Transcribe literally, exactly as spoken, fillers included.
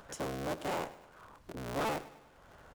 to look at what